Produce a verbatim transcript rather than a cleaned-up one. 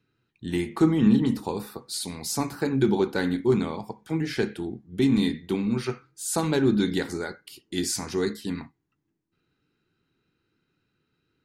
Les communes limitrophes sont Sainte-Reine-de-Bretagne au nord, Pont-du-Château, Bénay, Donges, Saint-Malo-de-Guerzac et Saint-Joachim.